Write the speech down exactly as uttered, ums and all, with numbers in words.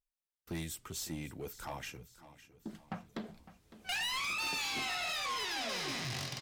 Please proceed with caution.